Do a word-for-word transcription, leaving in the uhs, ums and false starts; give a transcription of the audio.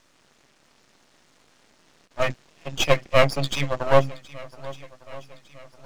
I checked S S G